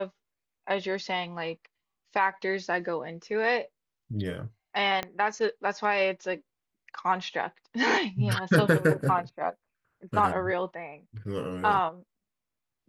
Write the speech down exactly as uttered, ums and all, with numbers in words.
of, as you're saying, like factors that go into it. Yeah. And that's it. That's why it's a construct, you know, a social construct. It's not a real thing. Um,